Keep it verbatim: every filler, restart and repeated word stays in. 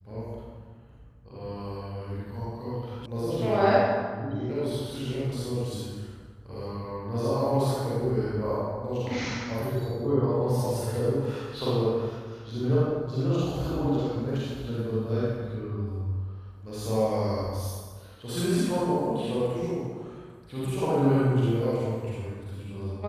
Hop. Euh, il y a quoi encore? Ouais. Je sais pas si j'ai un personnage aussi. Euh, dans un avant sac à dos, et bah, non, je avec mon coup, et maintenant c'est un sac à dos. Genre, euh, j'aime bien, j'aime bien, je trouve très beau déjà comme mec, je trouve qu'il a une bonne taille, donc euh, bah ça. Genre, c'est des équipements qui va toujours, qui vont toujours améliorer le goût général, tu vois, quand tu vas écouter du jazz.